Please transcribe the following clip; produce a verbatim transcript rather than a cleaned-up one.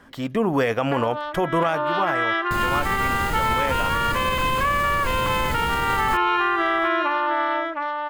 kinduru wega muno tondu rangi wayo ni wa mwega.